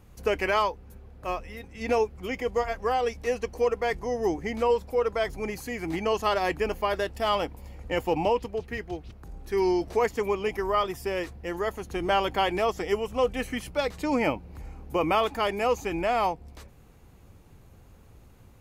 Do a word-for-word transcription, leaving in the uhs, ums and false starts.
stuck it out. Uh, you, you know, Lincoln Riley is the quarterback guru. He knows quarterbacks when he sees them. He knows how to identify that talent. And for multiple people to question what Lincoln Riley said in reference to Malachi Nelson, it was no disrespect to him. But Malachi Nelson now